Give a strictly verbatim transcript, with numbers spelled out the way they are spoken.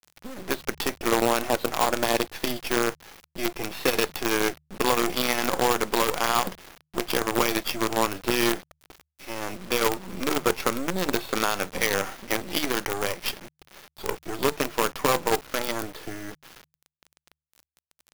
This particular one has an automatic feature. You can set it to blow in or to blow out, whichever way that you would want to do, and they'll move a tremendous amount of air in either direction. So if you're looking for a twelve volt fan to